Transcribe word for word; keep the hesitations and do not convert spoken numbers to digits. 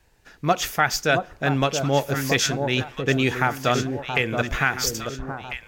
much faster much and much more efficiently than you have done in the past.